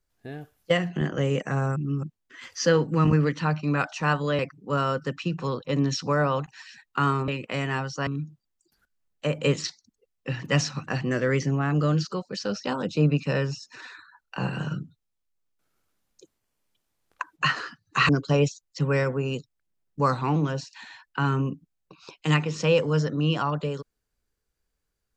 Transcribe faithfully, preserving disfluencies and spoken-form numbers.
Yeah. Definitely. Um, so when we were talking about traveling, well, the people in this world, um, and I was like, it, it's that's another reason why I'm going to school for sociology because uh, I'm a place to where we were homeless, um, and I could say it wasn't me all day